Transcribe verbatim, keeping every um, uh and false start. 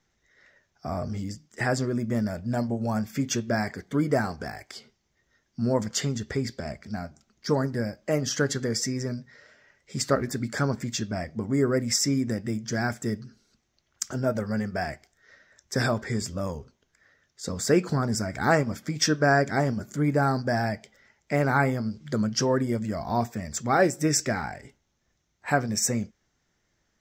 Um, he hasn't really been a number one feature back or three down back. More of a change of pace back. Now, during the end stretch of their season, he started to become a feature back. But we already see that they drafted another running back to help his load. So Saquon is like, I am a feature back, I am a three down back, and I am the majority of your offense. Why is this guy having the same?